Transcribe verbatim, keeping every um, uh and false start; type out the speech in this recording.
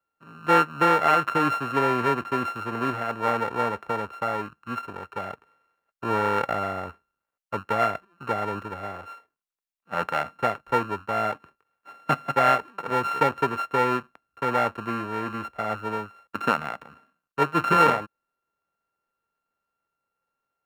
there, there are cases, you know, you hear the cases, and we had one at one of the clinics I used to work at, where uh, a bat got into the house. Okay. Got played with bat. Bat was sent to the state, turned out to be rabies positive. It can happen. It can.